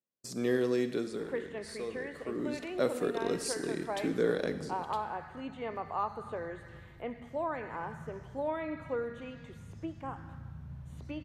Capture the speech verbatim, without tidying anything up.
nearly deserted, Christian creatures, so including effortlessly Christ, to their exit. Uh, a collegium of officers imploring us, imploring clergy to speak up, speak